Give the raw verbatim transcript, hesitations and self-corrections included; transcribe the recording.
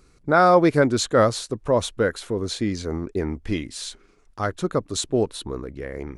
Now we can discuss the prospects for the season in peace. I took up the Sportsman again.